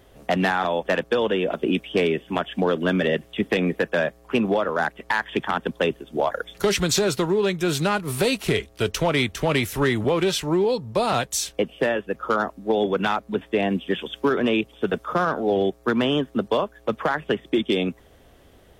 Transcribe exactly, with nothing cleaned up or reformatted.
And now that ability of the E P A is much more limited to things that the Clean Water Act actually contemplates as waters. Cushman says the ruling does not vacate the twenty twenty-three WOTUS rule, but it says the current rule would not withstand judicial scrutiny. So the current rule remains in the book, but practically speaking,